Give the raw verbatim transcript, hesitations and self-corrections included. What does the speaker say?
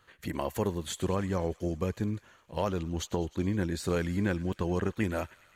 فيما فرضت استراليا عقوبات على المستوطنين الإسرائيليين المتورطين